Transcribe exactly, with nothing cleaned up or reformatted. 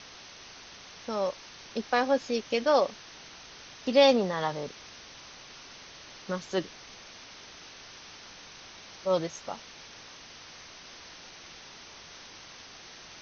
そう。いっぱい欲しいけど、綺麗に並べる。まっすぐ。どうですか？